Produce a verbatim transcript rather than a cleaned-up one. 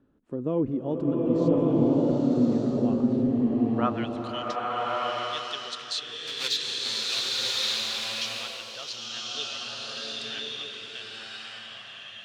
For though he ultimately suffered from the cross, rather the contrary, yet there was concealed the risk of the God of a dozen men living at the time of the event.